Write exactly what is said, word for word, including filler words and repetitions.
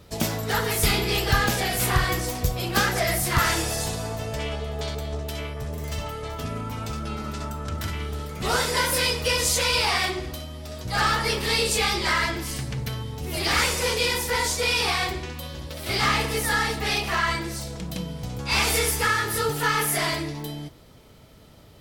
Doch wir sind in Gottes Hand, in Gottes Hand. Wunder sind geschehen, dort in Griechenland. Vielleicht könnt ihr es verstehen, vielleicht ist euch bekannt. Es ist kaum zu fassen.